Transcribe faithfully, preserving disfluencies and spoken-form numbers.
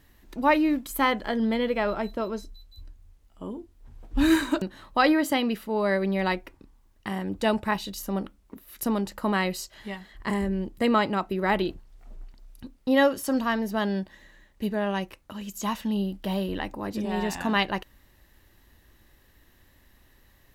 What you said a minute ago, I thought was... Oh? What you were saying before when you're like, um, don't pressure to someone someone to come out. Yeah. Um, they might not be ready. You know, sometimes when people are like, oh, he's definitely gay, like, why didn't yeah. he just come out? Like,